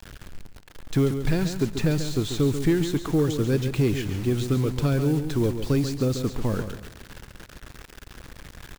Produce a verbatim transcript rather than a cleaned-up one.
To have passed the tests of so fierce a course of education gives them a title to a place thus apart.